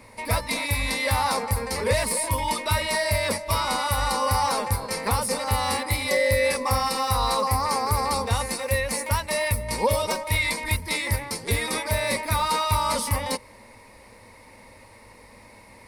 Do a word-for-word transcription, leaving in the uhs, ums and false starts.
Kadija presuda je pala, kazna nije mala. Da prestanem hodati piti ili me kažu